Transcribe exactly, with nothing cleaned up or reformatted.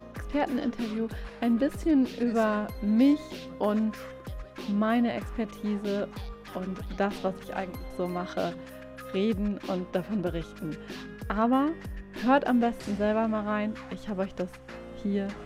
Experteninterview ein bisschen über mich und meine Expertise und das, was ich eigentlich so mache, reden und davon berichten. Aber hört am besten selber mal rein. Ich habe euch das hier